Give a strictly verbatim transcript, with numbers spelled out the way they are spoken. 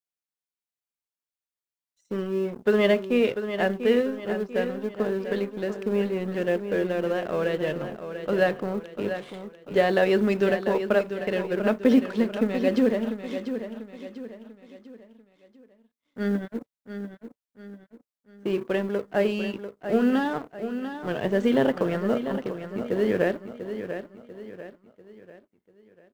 Sí, pues mira que pues mira antes que, pues mira me gustaban mucho como esas películas que me hacían llorar, pero la verdad ahora ya no. O sea, como que ya la vida es muy dura como para querer ver una película que me haga llorar. Ujú, ujú, sí, por ejemplo, hay una, una, bueno, esa sí la recomiendo, aunque sí que es de llorar,